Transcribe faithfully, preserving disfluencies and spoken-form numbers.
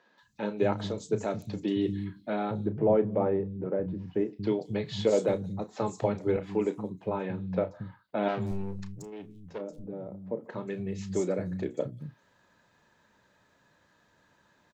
and the actions that have to be uh, deployed by the registry to make sure that at some point we are fully compliant uh, um, with uh, the forthcoming NIS two directive.